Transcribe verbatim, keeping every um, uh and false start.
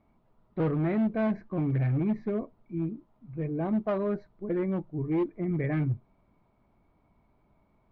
Tormentas con granizo y relámpagos pueden ocurrir en verano.